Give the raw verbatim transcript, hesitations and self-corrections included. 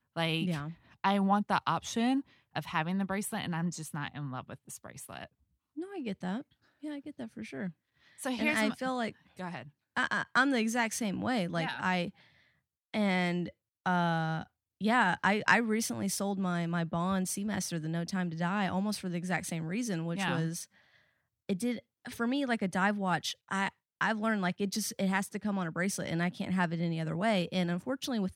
Like, yeah. I want the option of having the bracelet, and I'm just not in love with this bracelet. No, I get that. Yeah, I get that for sure. So here's and I my, feel like go ahead. I, I'm the exact same way. Like yeah. I and uh yeah, I I recently sold my my Bond Seamaster, the No Time to Die, almost for the exact same reason, which yeah. was it did for me like a dive watch. I I've learned like it just it has to come on a bracelet, and I can't have it any other way. And unfortunately, with